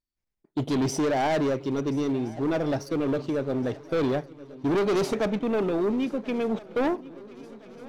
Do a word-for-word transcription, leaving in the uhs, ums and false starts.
y que lo hiciera Arya, que no tenía ninguna relación o lógica con la historia. Yo creo que de ese capítulo lo único que me gustó